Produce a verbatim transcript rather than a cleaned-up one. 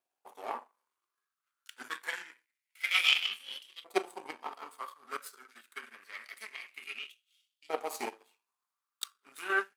Oder? Es wird kein, keinerlei Antwort und am Telefon wird man einfach letztendlich, könnte man sagen, einfach mal abgewendet. Mehr passiert nicht. Und so